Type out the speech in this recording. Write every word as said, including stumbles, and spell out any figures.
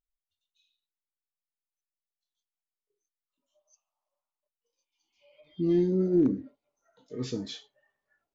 Hum, interessante.